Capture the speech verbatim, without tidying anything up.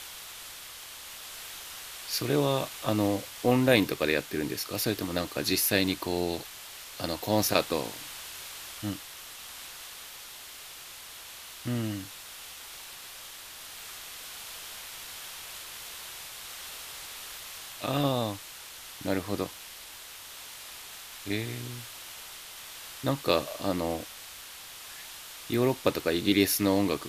それはあのオンラインとかでやってるんですか？それともなんか実際にこうあのコンサート？うんうんああ、なるほど。えー、なんかあのヨーロッパとかイギリスの音楽